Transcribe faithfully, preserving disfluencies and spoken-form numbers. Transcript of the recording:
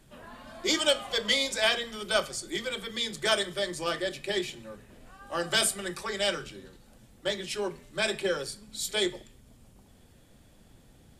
Even if it means adding to the deficit, even if it means gutting things like education or our investment in clean energy, or making sure Medicare is stable.